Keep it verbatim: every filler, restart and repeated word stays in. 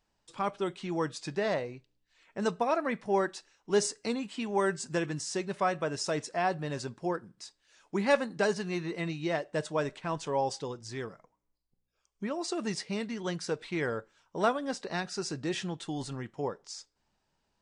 popular keywords today, and the bottom report lists any keywords that have been signified by the site's admin as important. We haven't designated any yet, that's why the counts are all still at zero. We also have these handy links up here, allowing us to access additional tools and reports.